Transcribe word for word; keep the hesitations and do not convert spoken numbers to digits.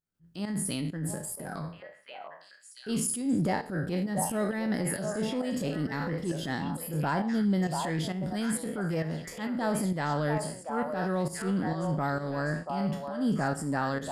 and San Francisco. A student debt forgiveness program is officially taking applications. The Biden administration plans to forgive ten thousand dollars per federal student loan borrower and twenty thousand dollars